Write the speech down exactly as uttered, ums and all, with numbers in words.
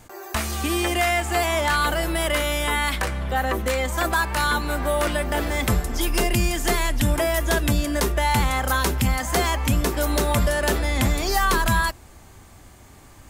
हीरे से यार मेरे है कर दे सदा काम गोल्डन, जिगरी से जुड़े जमीन ते राखे से थिंक मॉडर्न।